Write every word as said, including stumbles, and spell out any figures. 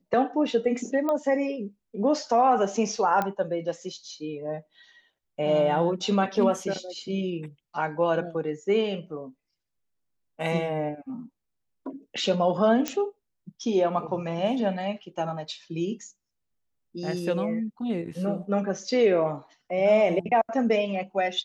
Então, puxa, tem que ser uma série gostosa, assim, suave também de assistir, né? É, a Ah, última que eu pensando aqui. assisti agora, Ah, por exemplo, sim. é, chama O Rancho, que é uma O comédia, Rancho. né? Que tá na Netflix. Essa eu E não nu- conheço. nunca assistiu? É Não. legal também, é com o Ash-